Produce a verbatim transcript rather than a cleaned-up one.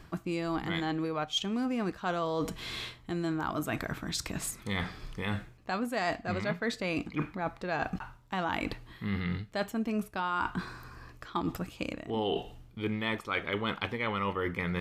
with you, and right. then we watched a movie and we cuddled, and then that was like our first kiss. Yeah, yeah. That was it. That mm-hmm. was our first date. Wrapped it up. I lied. Mm-hmm. That's when things got complicated. Well, the next, like, I went, I think I went over again